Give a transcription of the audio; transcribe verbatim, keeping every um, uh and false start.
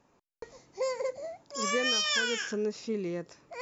где находится нофелет